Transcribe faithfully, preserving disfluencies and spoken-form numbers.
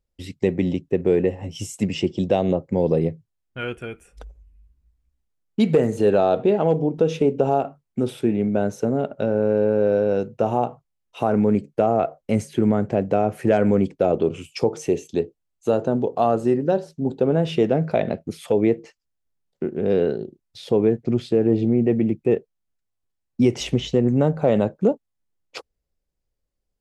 müzikle birlikte böyle hisli bir şekilde anlatma olayı. Evet, evet. Bir benzeri abi ama burada şey daha nasıl söyleyeyim ben sana eee, daha harmonik, daha enstrümantal, daha filarmonik daha doğrusu çok sesli. Zaten bu Azeriler muhtemelen şeyden kaynaklı Sovyet eee, Sovyet Rusya rejimiyle birlikte yetişmişlerinden kaynaklı